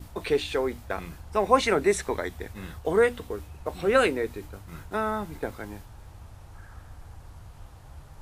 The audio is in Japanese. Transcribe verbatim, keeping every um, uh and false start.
決勝行った、うん、その星野ディスコがいて「うん、あれ?」とか「早いね」って言ったら「うん、ああ」みたいな感じで